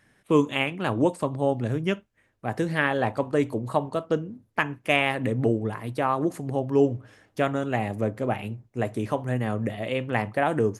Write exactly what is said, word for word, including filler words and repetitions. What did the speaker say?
phương án là work from home là thứ nhất, và thứ hai là công ty cũng không có tính tăng ca để bù lại cho work from home luôn. Cho nên là về cơ bản là chị không thể nào để em làm cái đó được,